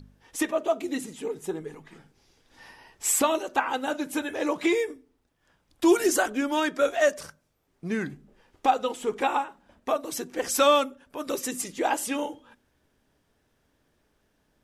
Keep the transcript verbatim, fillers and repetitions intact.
C'est pas toi qui décides sur le Tselem Elohim. Sans la ta'ana de Tselem Elohim, tous les arguments ils peuvent être nuls. Pas dans ce cas, pas dans cette personne, pas dans cette situation.